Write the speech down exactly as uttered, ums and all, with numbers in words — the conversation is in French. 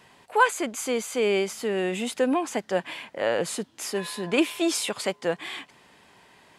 Quoi, c'est, c'est, c'est, c'est justement cette, euh, ce, ce, ce défi sur cette...